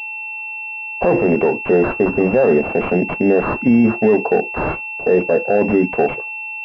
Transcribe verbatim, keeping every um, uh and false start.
Helping Doctors is the very efficient Miss Eve Wilcox, played by Audrey Tosser.